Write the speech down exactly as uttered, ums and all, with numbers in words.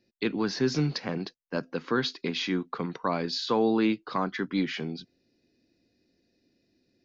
It was his intent that the first issue comprise solely contributions.